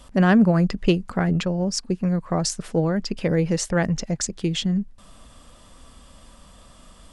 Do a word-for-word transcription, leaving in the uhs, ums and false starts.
"Then I'm going to Pete," cried Joel, squeaking across the floor to carry his threat into execution.